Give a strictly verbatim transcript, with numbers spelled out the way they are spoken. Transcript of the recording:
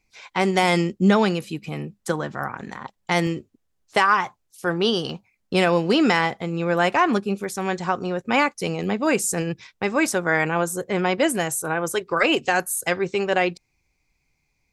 and then knowing if you can deliver on that. And that for me, you know, when we met and you were like, I'm looking for someone to help me with my acting and my voice and my voiceover, and I was in my business, and I was like, great, that's everything that I do.